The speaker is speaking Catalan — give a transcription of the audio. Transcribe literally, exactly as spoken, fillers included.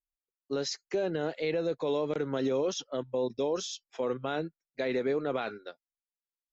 L'esquena era de color vermellós amb el dors formant gairebé una banda.